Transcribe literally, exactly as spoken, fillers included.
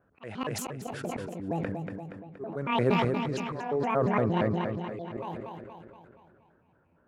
I had to say something when I had his whole